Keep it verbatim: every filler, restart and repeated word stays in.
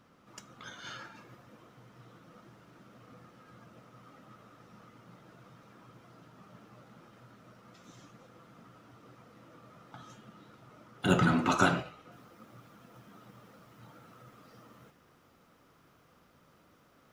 Ada penampakan.